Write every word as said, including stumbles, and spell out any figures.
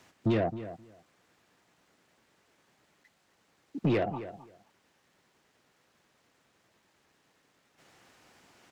Yeah. Yeah.